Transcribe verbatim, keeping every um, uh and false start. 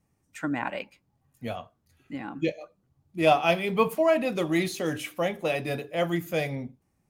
traumatic. Yeah. Yeah. Yeah. Yeah. I mean, before I did the research, frankly, I did everything